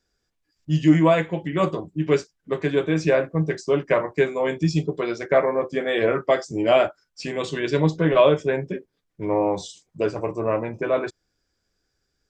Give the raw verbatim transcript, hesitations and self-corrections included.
y yo iba de copiloto. Y pues lo que yo te decía del contexto del carro, que es noventa y cinco, pues ese carro no tiene airbags ni nada. Si nos hubiésemos pegado de frente, nos, desafortunadamente la